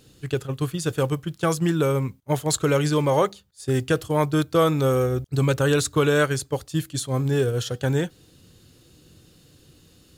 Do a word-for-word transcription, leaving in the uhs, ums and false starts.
Du quatre L Tofi, ça fait un peu plus de quinze mille euh, enfants scolarisés au Maroc. C'est quatre-vingt-deux tonnes euh, de matériel scolaire et sportif qui sont amenés euh, chaque année.